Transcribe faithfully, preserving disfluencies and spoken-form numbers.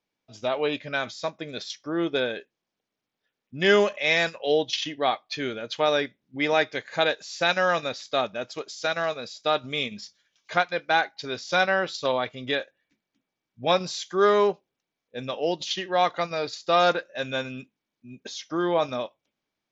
That way you can have something to screw the new and old sheetrock to. That's why like we like to cut it center on the stud. That's what center on the stud means. Cutting it back to the center so I can get one screw in the old sheetrock on the stud and then screw on the